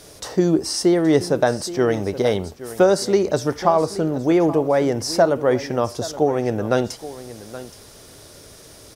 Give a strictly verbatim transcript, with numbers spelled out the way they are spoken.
two serious events during the game. Firstly, as Richarlison wheeled away in celebration after scoring in the ninetieth.